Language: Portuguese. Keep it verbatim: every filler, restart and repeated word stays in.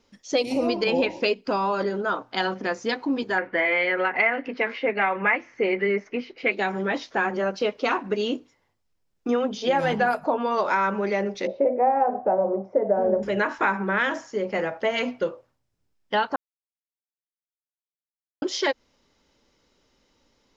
Sem Que comida em horror. refeitório, não. Ela trazia a comida dela, ela que tinha que chegar mais cedo, eles que chegavam mais tarde, ela tinha que abrir. E um dia, ela ainda, Não. como a mulher não tinha chegado, estava muito cedo, ela ainda foi Hum. na farmácia, que era perto, ela estava